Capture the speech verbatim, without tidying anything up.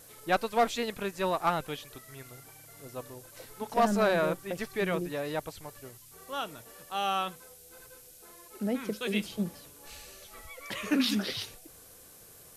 Я тут вообще не проделал. А, точно, тут мина. Я забыл. Ну, класса, да, иди вперед, я, я посмотрю. Ладно. А... Дайте что здесь?